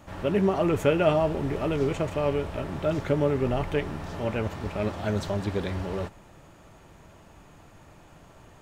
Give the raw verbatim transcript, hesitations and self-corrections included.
Wenn ich mal alle Felder habe und die alle bewirtschaftet habe, dann, dann können wir darüber nachdenken. Aber der einundzwanziger denken, oder?